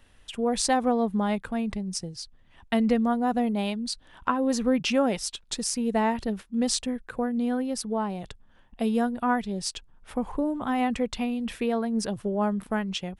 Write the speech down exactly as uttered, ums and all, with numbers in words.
were several of my acquaintances, and among other names I was rejoiced to see that of Mister Cornelius Wyatt, a young artist for whom I entertained feelings of warm friendship.